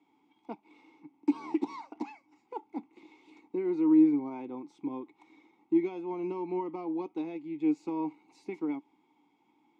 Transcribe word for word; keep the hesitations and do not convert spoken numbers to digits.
There's a reason why I don't smoke. You guys want to know more about what the heck you just saw? Stick around.